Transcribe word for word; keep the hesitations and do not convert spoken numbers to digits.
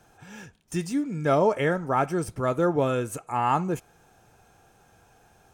Did you know Aaron Rodgers' brother was on the